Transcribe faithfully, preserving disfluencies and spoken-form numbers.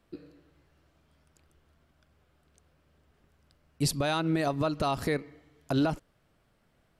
इस बयान में अव्वल ताखिर अल्लाह